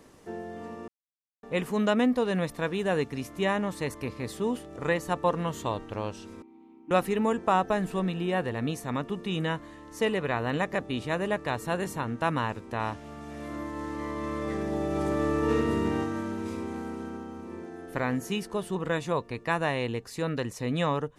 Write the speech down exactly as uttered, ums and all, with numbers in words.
El fundamento de nuestra vida de cristianos es que Jesús reza por nosotros. Lo afirmó el Papa en su homilía de la misa matutina celebrada en la capilla de la casa de Santa Marta. Francisco subrayó que cada elección del Señor